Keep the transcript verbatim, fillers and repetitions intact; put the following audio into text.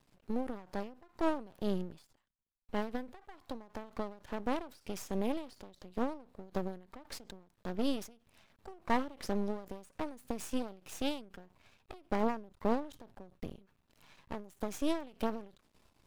murhata jopa kolme ihmistä. Päivän tapahtumat alkoivat Khabarovskissa neljästoista joulukuuta vuonna kaksituhattaviisi, kun kahdeksanvuotias Anastasia Alekseenko ei palannut koulusta kotiin. Anastasia oli kävellyt